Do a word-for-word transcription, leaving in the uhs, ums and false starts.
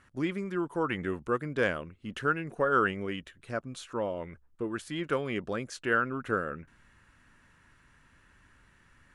Believing the recording to have broken down, he turned inquiringly to Captain Strong, but received only a blank stare in return.